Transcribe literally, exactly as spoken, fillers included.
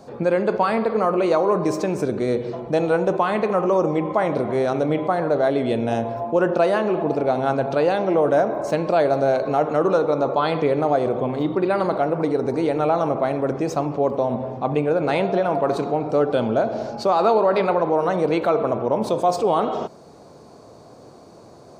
இந்த ரெண்டு பாயிண்ட்டுக்கு நடுவில் எவ்வளோ டிஸ்டன்ஸ் இருக்குது, தென் ரெண்டு பாயிண்ட்டுக்கு நடுவில் ஒரு மிட் பாயிண்ட் இருக்குது, அந்த மிட் பாயிண்டோட வேல்யூ என்ன, ஒரு ட்ரையாங்கிள் கொடுத்துருக்காங்க, அந்த ட்ரையாங்கிளோட சென்ட்ராய்டு அந்த நடுவில் இருக்கிற அந்த பாயிண்ட் என்னவாக இருக்கும், இப்படிலாம் நம்ம கண்டுபிடிக்கிறதுக்கு என்னெல்லாம் நம்ம பயன்படுத்தி சம் போட்டோம் அப்படிங்கிறத நைன்த்லேயே நம்ம படிச்சிருப்போம் தேர்ட் டேர்மில். ஸோ அதை ஒரு வாட்டி என்ன பண்ண போகிறோம்னா இங்கே ரீகால் பண்ண போகிறோம். So first one